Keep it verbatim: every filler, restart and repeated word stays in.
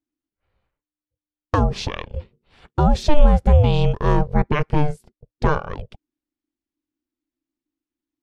Ocean. Ocean was the name of Rebecca's dog.